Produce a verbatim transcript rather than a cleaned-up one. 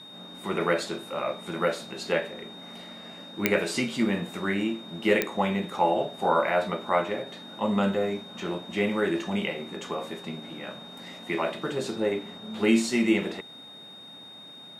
for the rest of uh, for the rest of this decade. We have a C Q N three Get Acquainted call for our asthma project on Monday, January the twenty-eighth at twelve fifteen p m If you'd like to participate, please see the invitation.